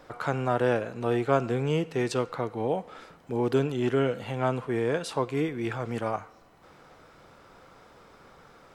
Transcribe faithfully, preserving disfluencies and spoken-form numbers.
악한 날에 너희가 능히 대적하고 모든 일을 행한 후에 서기 위함이라.